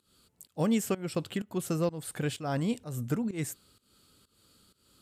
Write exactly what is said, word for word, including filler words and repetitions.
oni są już od kilku sezonów skreślani, a z drugiej strony